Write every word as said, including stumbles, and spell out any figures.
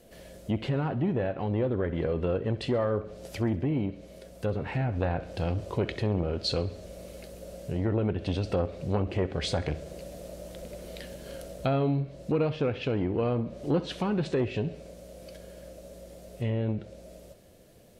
You cannot do that on the other radio. The M T R three B doesn't have that uh, quick tune mode, so you're limited to just a one K per second. Um, what else should I show you? Um, let's find a station, and